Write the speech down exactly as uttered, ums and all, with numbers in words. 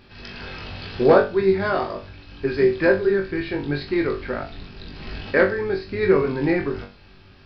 What we have is a deadly efficient mosquito trap. Every mosquito in the neighborhood